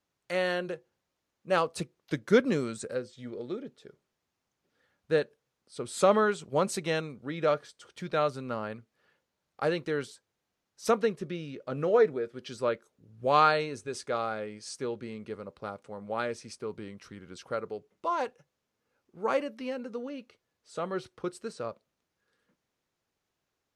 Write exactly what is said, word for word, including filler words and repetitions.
And now to the good news, as you alluded to, that so Summers, once again, Redux two thousand nine, I think there's something to be annoyed with, which is like, why is this guy still being given a platform? Why is he still being treated as credible? But right at the end of the week, Summers puts this up.